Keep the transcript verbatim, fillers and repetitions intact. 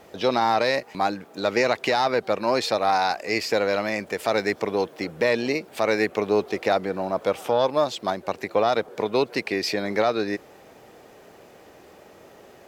ragionare, ma la vera chiave per noi sarà essere veramente, fare dei prodotti belli, fare dei prodotti che abbiano una performance, ma in particolare prodotti che siano in grado di